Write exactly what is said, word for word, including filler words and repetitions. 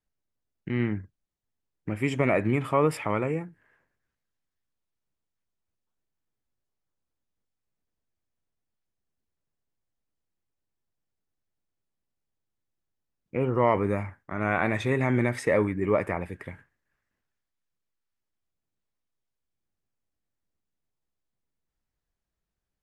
امم مفيش بني ادمين خالص حواليا. ايه الرعب ده؟ انا انا شايل هم نفسي قوي دلوقتي على فكرة.